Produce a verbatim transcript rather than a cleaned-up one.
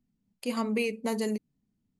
कि हम भी इतना जल्दी